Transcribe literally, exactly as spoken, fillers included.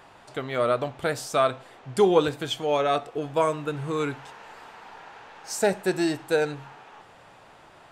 ska de göra. De pressar, dåligt försvarat och Vandenhurk sätter dit den.